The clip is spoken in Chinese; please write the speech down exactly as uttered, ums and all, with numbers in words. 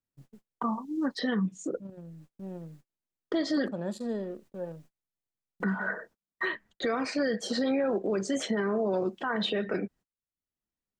哦，这样子。嗯嗯，但是，可能是对，你说，主要是其实因为我之前我大学本